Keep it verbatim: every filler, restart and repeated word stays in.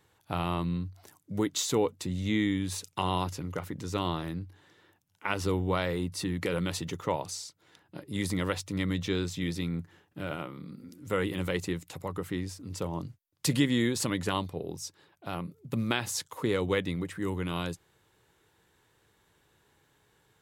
um, which sought to use art and graphic design as a way to get a message across, uh, using arresting images, using um, very innovative typographies and so on. To give you some examples, um, the mass queer wedding which we organised